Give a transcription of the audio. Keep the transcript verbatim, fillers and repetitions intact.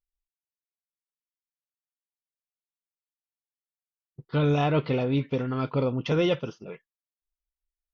Claro que la vi, pero no me acuerdo mucho de ella, pero sí la vi.